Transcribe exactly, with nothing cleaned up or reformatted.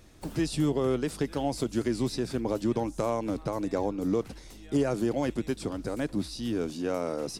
Coupé sur euh, les fréquences du réseau C F M Radio dans le Tarn, Tarn et Garonne, Lot et Aveyron, et peut-être sur internet aussi euh, via C